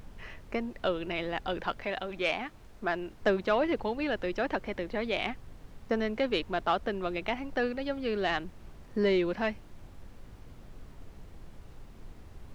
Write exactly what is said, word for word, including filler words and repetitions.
Cái ừ này là ừ thật hay là ừ giả, mà từ chối thì cũng không biết là từ chối thật hay từ chối giả. Cho nên cái việc mà tỏ tình vào ngày cả tháng tư nó giống như là liều thôi.